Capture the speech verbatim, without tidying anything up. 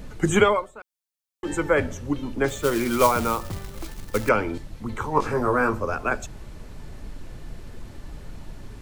But you know what I'm saying? Events wouldn't necessarily line up again. We can't hang around for that. That's